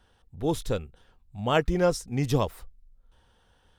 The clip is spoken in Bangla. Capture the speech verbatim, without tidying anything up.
Boston Martin's Nijhoff